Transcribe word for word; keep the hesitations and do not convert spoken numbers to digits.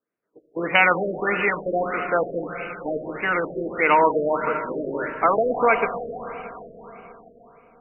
We've had a whole crazy important discussion. I sincerely appreciate all of the effort. I would also like to